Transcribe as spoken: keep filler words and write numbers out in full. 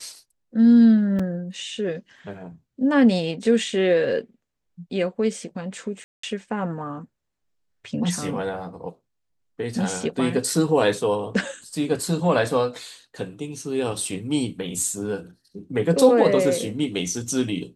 嗯，是。嗯，那你就是也会喜欢出去吃饭吗？平我喜常欢啊，我非你常喜欢？对一个吃货来说，对一个吃货来说，肯定是要寻觅美食的，每个周末都是寻对觅美食之旅。